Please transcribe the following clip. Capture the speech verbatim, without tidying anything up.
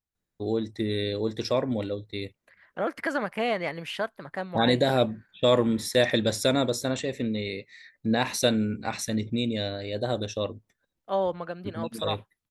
وقلت قلت شرم ولا قلت ايه؟ انا قلت كذا مكان، يعني مش شرط مكان يعني معين. دهب، شرم، الساحل. بس انا بس انا شايف ان ان احسن احسن اتنين، يا يا دهب يا شرم. اه هما جامدين قوي إيه رأيك؟ بصراحه.